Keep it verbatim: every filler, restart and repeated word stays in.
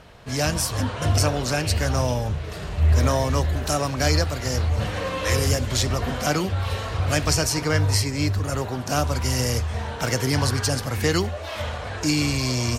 Ja ens hem passat molts anys que no, que no, no comptàvem gaire perquè era ja impossible comptar-ho. L'any passat sí que vam decidir tornar-ho a comptar perquè, perquè teníem els mitjans per fer-ho i,